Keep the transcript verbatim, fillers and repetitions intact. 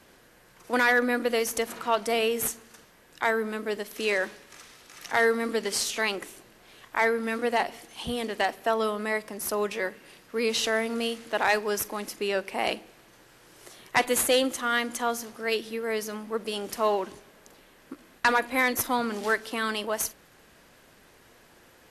When I remember those difficult days, I remember the fear. I remember the strength. I remember that hand of that fellow American soldier reassuring me that I was going to be okay. At the same time, tales of great heroism were being told. At my parents' home in Wirt County, West